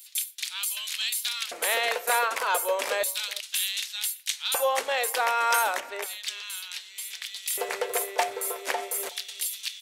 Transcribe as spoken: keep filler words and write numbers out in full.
Mesa, abo mesa, abo mesa,